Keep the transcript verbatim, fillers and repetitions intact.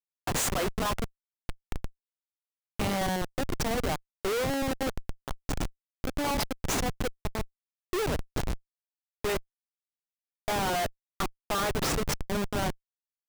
slave market. And let me tell you,